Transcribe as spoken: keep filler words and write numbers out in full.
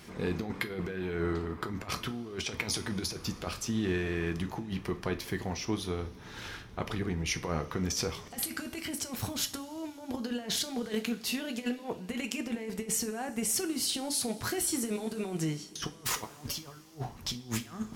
Et donc, euh, ben, euh, comme partout, chacun s'occupe de sa petite partie et du coup, il ne peut pas être fait grand-chose euh, a priori, mais je ne suis pas connaisseur. À ses côtés, Christian Franchetot, membre de la Chambre d'agriculture, également délégué de la F D S E A, des solutions sont précisément demandées. Soit il faut ralentir l'eau qui nous vient,